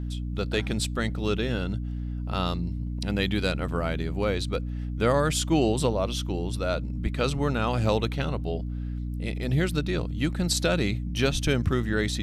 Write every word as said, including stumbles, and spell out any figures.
that they can sprinkle it in, um, and they do that in a variety of ways. But there are schools, a lot of schools, that because we're now held accountable, and here's the deal, you can study just to improve your A C